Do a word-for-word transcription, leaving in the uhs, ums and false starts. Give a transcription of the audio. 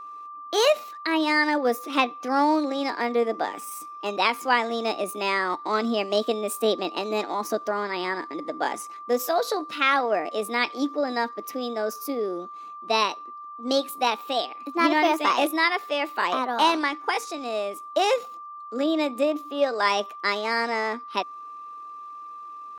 if Ayanna was had thrown Lena under the bus, and that's why Lena is now on here making this statement and then also throwing Ayanna under the bus, the social power is not equal enough between those two that makes that fair. It's not you know a fair fight. It's not a fair fight at all. And my question is, if Lena did feel like Ayanna had